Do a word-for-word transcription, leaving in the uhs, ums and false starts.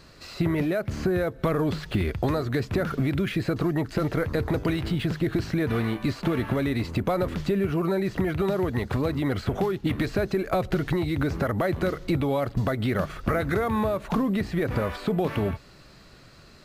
Ассимиляция по-русски. У нас в гостях ведущий сотрудник Центра этнополитических исследований, историк Валерий Степанов, тележурналист-международник Владимир Сухой и писатель, автор книги «Гастарбайтер» Эдуард Багиров. Программа «В круге света» в субботу.